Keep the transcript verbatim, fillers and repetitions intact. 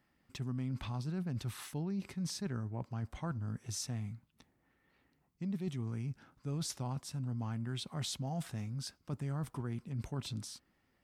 to remain positive and to fully consider what my partner is saying. Individually, those thoughts and reminders are small things, but they are of great importance.